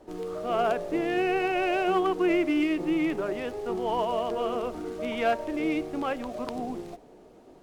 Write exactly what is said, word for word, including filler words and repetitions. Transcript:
Хотел бы в единое слово яслить мою грудь.